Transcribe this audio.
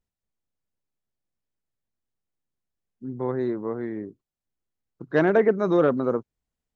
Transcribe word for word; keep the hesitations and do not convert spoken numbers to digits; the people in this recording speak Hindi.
वही वही। तो कनाडा कितना दूर है अपनी तरफ?